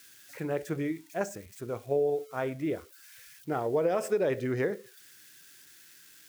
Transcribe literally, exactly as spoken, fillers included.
connect to the essay, to the whole idea. Now, what else did I do here?